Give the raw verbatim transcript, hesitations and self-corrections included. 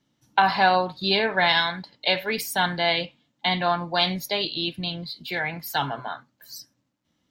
are held year-round, every Sunday and on Wednesday evenings during summer months.